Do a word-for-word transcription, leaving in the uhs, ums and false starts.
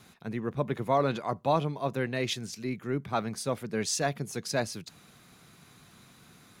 And the Republic of Ireland are bottom of their Nations League group, having suffered their second successive